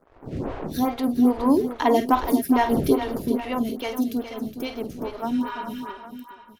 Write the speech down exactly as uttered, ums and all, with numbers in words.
Radio Globo a la particularité de produire la quasi-totalité des programmes.